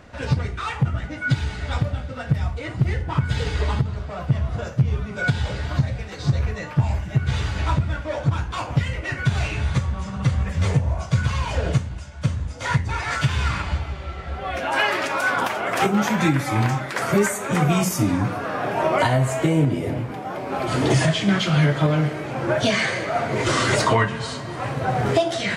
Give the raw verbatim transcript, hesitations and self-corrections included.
Introducing Chris Evisu as Damien. Is that your natural hair color? Yeah. It's gorgeous. Thank you.